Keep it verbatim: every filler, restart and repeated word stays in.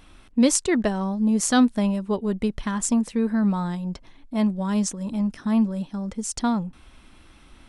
Mister Bell knew something of what would be passing through her mind, and wisely and kindly held his tongue.